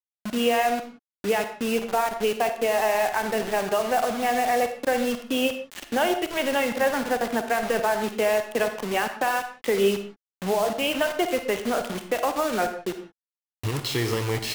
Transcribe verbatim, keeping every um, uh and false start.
i jak i bardziej takie undergroundowe odmiany elektroniki. No i jesteśmy jedyną imprezą, która tak naprawdę bawi się w środku miasta, czyli w Łodzi. No też jesteśmy oczywiście o wolności. Hmm, czyli zajmujecie się